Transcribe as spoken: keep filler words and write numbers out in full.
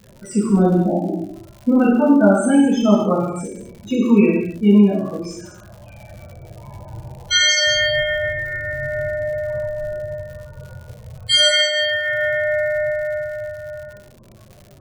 psychomanitalnej. Numer konta z najwyższą opłatą. Dziękuję. Janina Ochojska.